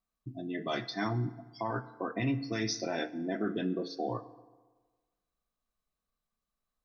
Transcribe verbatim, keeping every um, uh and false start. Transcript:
a nearby town, a park, or any place that I have never been before.